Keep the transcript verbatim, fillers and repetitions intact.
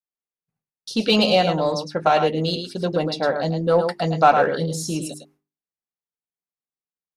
Keeping animals provided meat for the winter and milk and butter in season.